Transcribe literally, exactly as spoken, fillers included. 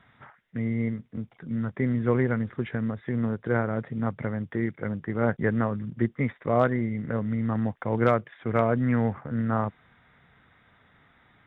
i na tim izoliranim slučajevima sigurno da treba raditi na preventivi. Preventiva je jedna od bitnih stvari. Evo, mi imamo kao grad suradnju na